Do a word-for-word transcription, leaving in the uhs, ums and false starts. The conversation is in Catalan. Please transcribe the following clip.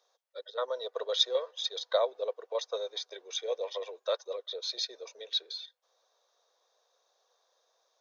Examen i aprovació, si escau, de la proposta de distribució dels resultats de l'exercici dos mil sis.